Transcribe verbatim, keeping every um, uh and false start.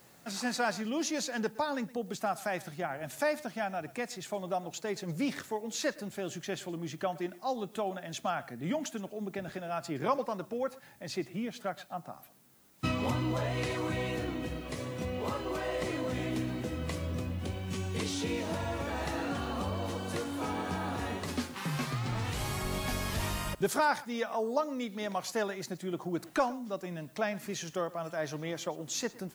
De sensatie Lucius en de palingpop bestaat vijftig jaar. En vijftig jaar na de Cats is Volendam nog steeds een wieg voor ontzettend veel succesvolle muzikanten in alle tonen en smaken. De jongste nog onbekende generatie rammelt aan de poort en zit hier straks aan tafel. One way wind, one way wind. Is she her and I hope to find. De vraag die je al lang niet meer mag stellen is natuurlijk hoe het kan dat in een klein vissersdorp aan het IJsselmeer zo ontzettend